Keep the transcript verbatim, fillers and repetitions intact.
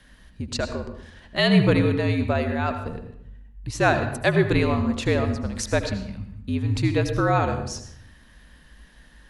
He chuckled. Anybody would know you by your outfit. Besides, everybody along the trail has been expecting you, even two desperados.